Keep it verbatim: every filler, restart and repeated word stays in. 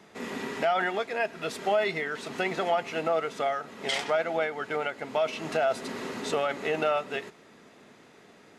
Now when you're looking at the display here, some things I want you to notice are, you know, right away we're doing a combustion test. So I'm in uh, the